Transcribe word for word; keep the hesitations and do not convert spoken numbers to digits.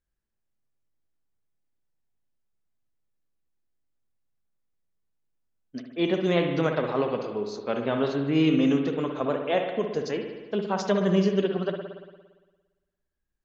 না, এটা তুমি একদম একটা ভালো কথা বলছো, কারণ কি আমরা যদি মেনুতে কোনো খাবার অ্যাড করতে চাই, তাহলে ফার্স্টে আমাদের নিজেদের খাবার